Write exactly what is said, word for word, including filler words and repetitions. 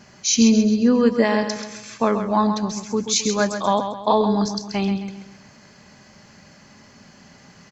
She knew that for want of food she was al almost faint.